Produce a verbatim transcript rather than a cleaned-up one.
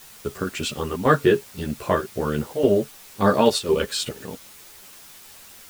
The purchase on the market, in part or in whole, are also external.